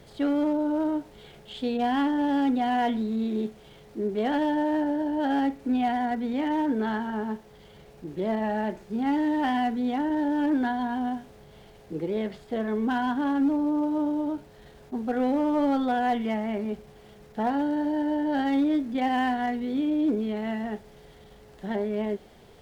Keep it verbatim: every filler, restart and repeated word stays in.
Все, шияняли, бятня бьяна, бятня бьяна, гребстерману бролаляй, тая дявине, тая